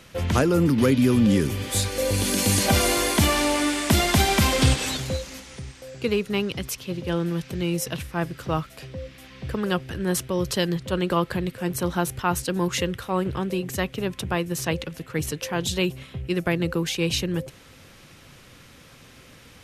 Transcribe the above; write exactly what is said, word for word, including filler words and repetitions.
Island Radio News. Good evening, it's Katie Gillen with the news at five o'clock. Coming up in this bulletin, Donegal County Council has passed a motion calling on the executive to buy the site of the Creasa tragedy, either by negotiation with